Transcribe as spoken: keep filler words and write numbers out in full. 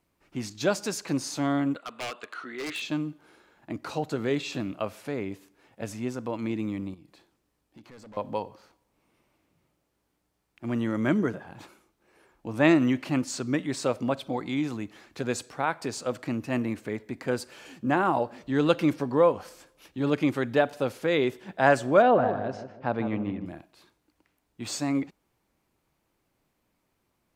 He's just as concerned about the creation and cultivation of faith as he is about meeting your need. He cares about both. And when you remember that, well, then you can submit yourself much more easily to this practice of contending faith, because now you're looking for growth. You're looking for depth of faith as well as having your need met. You're saying,